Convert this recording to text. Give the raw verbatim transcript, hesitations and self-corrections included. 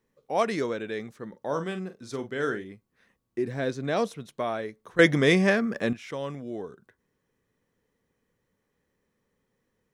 audio editing from Armin Zoberi. It has announcements by Craig Mayhem and Sean Ward.